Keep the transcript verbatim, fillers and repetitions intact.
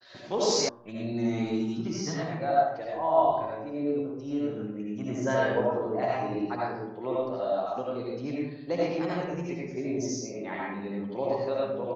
بُص، يعني إن الجيل الذهبي ده كان آه، كان في منه كتير من الجيل الذهبي برضه الأهلي اللي حقق بطولات آه، أفريقيا كتير، لكن أنا باجي في في إن الس يعني البطولات التلات بطولات